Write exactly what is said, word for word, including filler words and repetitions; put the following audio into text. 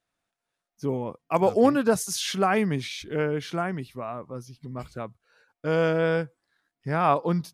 So, aber okay. ohne, dass es schleimig, äh, schleimig war, was ich gemacht habe. Äh, ja, und